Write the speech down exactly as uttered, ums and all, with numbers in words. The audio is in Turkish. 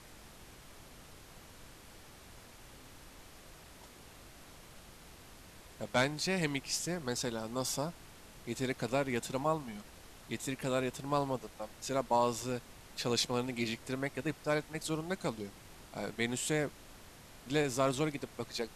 Ya bence hem ikisi mesela NASA yeteri kadar yatırım almıyor. Yeteri kadar yatırım almadığından mesela bazı çalışmalarını geciktirmek ya da iptal etmek zorunda kalıyor. Yani Venüs'e bile zar zor gidip bakacak